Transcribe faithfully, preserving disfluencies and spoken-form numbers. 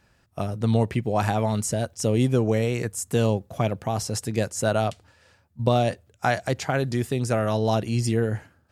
uh, the more people I have on set. So either way, it's still quite a process to get set up. But I, I try to do things that are a lot easier